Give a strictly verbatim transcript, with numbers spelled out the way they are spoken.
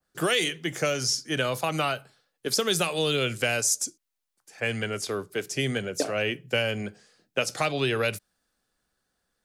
great because, you know, if I'm not, if somebody's not willing to invest ten minutes or fifteen minutes, yeah. right, then that's probably a red